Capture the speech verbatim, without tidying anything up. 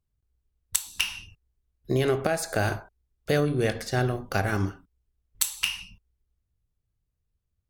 Nino Paska pe oywek calo karama.